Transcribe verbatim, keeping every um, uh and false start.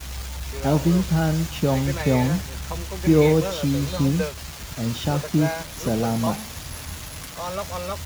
Áo vinh than chong chong, kyo chi hi, and shafi salamat. Unlock, unlock.